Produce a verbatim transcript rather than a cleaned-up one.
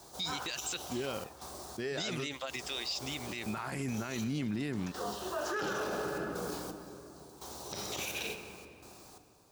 Yes. Ja. Nee, nie also, im Leben war die durch, nie im Leben. Nein, nein, nie im Leben.